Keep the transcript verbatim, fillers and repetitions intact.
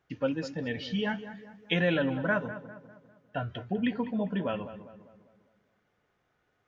principal de esta energía era el alumbrado, tanto público como privado.